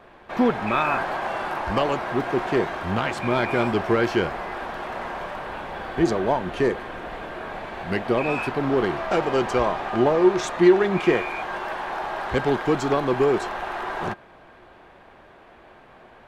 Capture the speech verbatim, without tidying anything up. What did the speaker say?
Good mark. Mullet with the kick. Nice mark under pressure. Here's a long kick. McDonald tipping Woody over the top. Low spearing kick. Pepple puts it on the boot.